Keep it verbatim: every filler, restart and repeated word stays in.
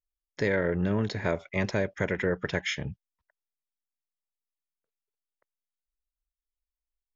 They are known to have anti-predator protection.